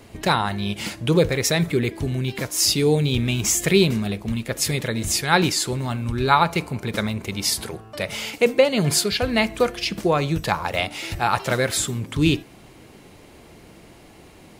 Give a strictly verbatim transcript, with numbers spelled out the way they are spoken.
dove per esempio le comunicazioni mainstream, le comunicazioni tradizionali sono annullate e completamente distrutte. Ebbene, un social network ci può aiutare eh, attraverso un tweet,